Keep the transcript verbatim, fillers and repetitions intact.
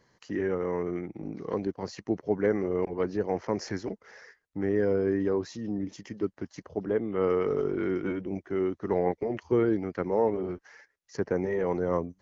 qui est un, un des principaux problèmes, on va dire, en fin de saison. Mais euh, il y a aussi une multitude d'autres petits problèmes euh, donc, euh, que l'on rencontre, et notamment euh, cette année, on est un